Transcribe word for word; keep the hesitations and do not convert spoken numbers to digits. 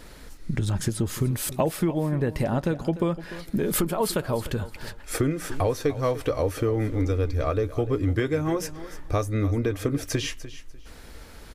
Du sagst jetzt so fünf Aufführungen der Theatergruppe, fünf ausverkaufte. Fünf ausverkaufte Aufführungen unserer Theatergruppe im Bürgerhaus, passen hundertfünfzig